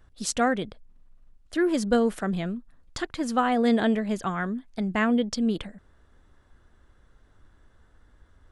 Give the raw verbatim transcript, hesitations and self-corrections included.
He started, threw his bow from him, tucked his violin under his arm, and bounded to meet her.